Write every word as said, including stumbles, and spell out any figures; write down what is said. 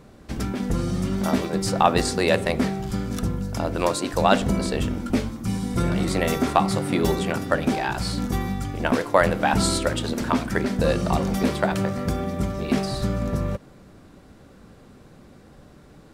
Um, it's obviously, I think, uh, the most ecological decision. You're not using any fossil fuels, you're not burning gas, you're not requiring the vast stretches of concrete that automobile traffic needs.